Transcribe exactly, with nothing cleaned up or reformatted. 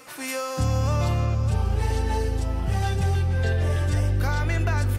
for you.